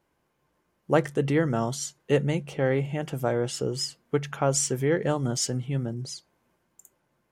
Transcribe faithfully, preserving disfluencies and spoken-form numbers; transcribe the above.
Like the deer mouse, it may carry hantaviruses, which cause severe illness in humans.